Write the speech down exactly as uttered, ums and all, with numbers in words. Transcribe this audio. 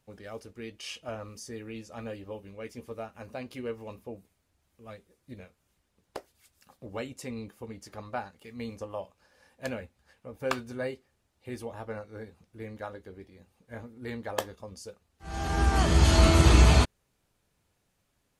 with the Outer Bridge um, series. I know you've all been waiting for that, and thank you everyone for, like, you know, waiting for me to come back. It means a lot. Anyway, without further delay, here's what happened at the Liam Gallagher video, uh, Liam Gallagher concert.